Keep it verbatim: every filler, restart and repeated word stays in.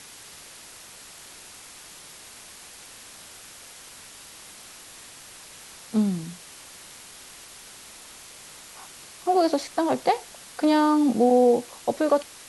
음. 한국에서 식당 갈 때 그냥 뭐 어플 같